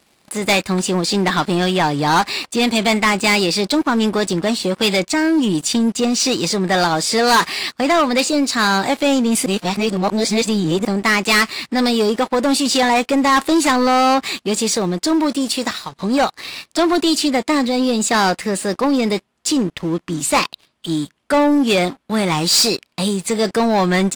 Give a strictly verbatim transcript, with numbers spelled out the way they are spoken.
自在同行，我是你的好朋友瑶瑶。今天陪伴大家也是中华民国警官学会的张雨清监事，也是我们的老师了。回到我们的现场 F M 一零四点一，同大家那么有一个活动讯息要来跟大家分享喽。尤其是我们中部地区的好朋友，中部地区的大专院校特色公园的竞图比赛，以公园未来式，哎，这个跟我们